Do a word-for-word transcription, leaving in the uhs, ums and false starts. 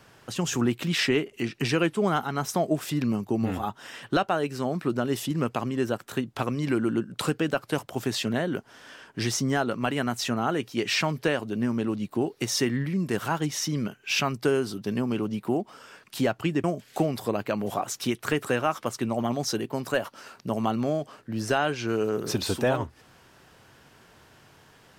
sur les clichés, et je retourne un instant au film Gomorrah. Mmh. Là, par exemple, dans les films, parmi les actrices, parmi le, le, le très peu d'acteurs professionnels, je signale Maria Nazionale, qui est chanteur de Neo Melodico, et c'est l'une des rarissimes chanteuses de Neo Melodico qui a pris des noms contre la Camorra, ce qui est très très rare parce que normalement c'est le contraire. Normalement, l'usage... Euh, c'est de se taire.